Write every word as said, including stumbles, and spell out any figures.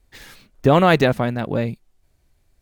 Don't identify in that way.